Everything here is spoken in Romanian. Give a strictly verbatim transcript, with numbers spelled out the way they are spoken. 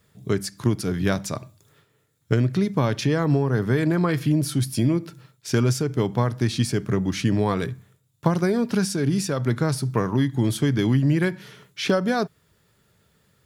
îți cruță viața. În clipa aceea, Monrevè, nemai fiind susținut, se lăsă pe o parte și se prăbuși moale. Pardaion tresări, se apleca asupra lui cu un soi de uimire și abia